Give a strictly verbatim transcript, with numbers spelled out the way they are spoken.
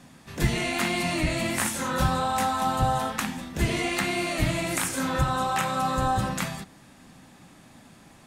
Be strong, be strong.